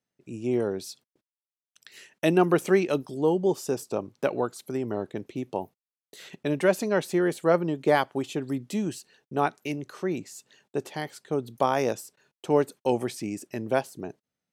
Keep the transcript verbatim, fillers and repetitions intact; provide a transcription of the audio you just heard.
years. And number three, a global system that works for the American people. In addressing our serious revenue gap, we should reduce, not increase, the tax code's bias towards overseas investment.